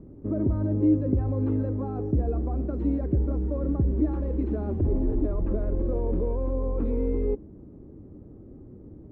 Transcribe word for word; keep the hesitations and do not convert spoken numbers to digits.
Per mano disegniamo mille passi, è la fantasia che trasforma in pianeti sassi, e ho perso voi.